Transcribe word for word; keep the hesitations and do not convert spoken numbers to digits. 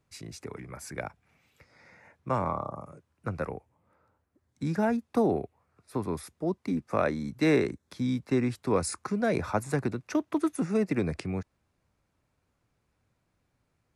信しておりますが、まあなんだろう、意外とそうそう Spotify で聞いてる人は少ないはずだけど、ちょっとずつ増えてるような気も